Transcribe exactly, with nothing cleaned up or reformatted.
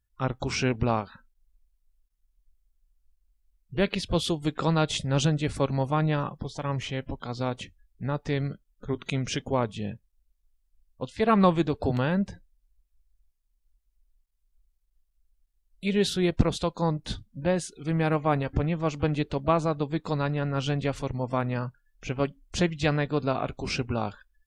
arkuszy blach. W jaki sposób wykonać narzędzie formowania, postaram się pokazać na tym krótkim przykładzie. Otwieram nowy dokument i rysuję prostokąt bez wymiarowania, ponieważ będzie to baza do wykonania narzędzia formowania przewidzianego dla arkuszy blach.